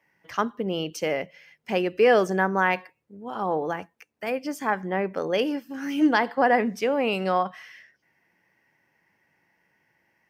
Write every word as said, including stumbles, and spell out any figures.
company to pay your bills. And I'm like, whoa, like they just have no belief in like what I'm doing. Or